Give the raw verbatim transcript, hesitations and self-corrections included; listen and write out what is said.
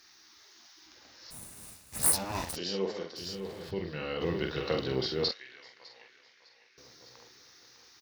Тренировка в форме аэробика кардиосвязки.